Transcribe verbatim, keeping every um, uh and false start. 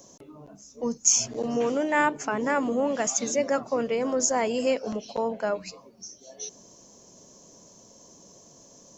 uti umuntu napfa nta muhungu asize, gakondo ye muzayihe umukobwa we